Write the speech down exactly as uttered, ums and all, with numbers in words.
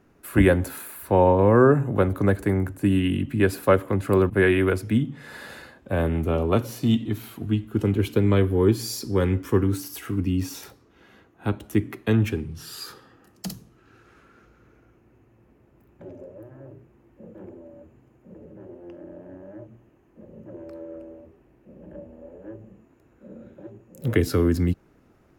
three and four when connecting the P S five controller via U S B. And uh, let's see if we could understand my voice when produced through these haptic engines. Okay, so it's me.